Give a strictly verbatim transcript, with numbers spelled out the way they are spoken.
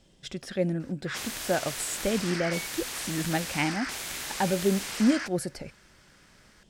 Unterstützerinnen und Unterstützer auf Steady. Leider gibt es dieses Mal keine. Aber wenn ihr große Töchter